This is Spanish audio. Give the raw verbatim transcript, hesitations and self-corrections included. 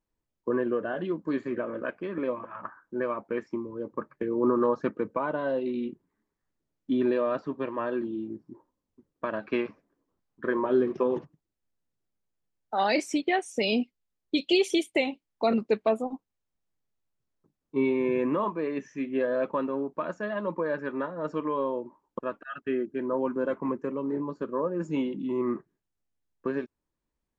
Con el horario, pues sí, la verdad que le va, le va pésimo, ya porque uno no se prepara y, y le va súper mal y para qué, re mal en todo. Ay, sí, ya sé. ¿Y qué hiciste cuando te pasó? Eh, no, ves, si ya cuando pasa ya no puede hacer nada, solo tratar de, de no volver a cometer los mismos errores y, y, pues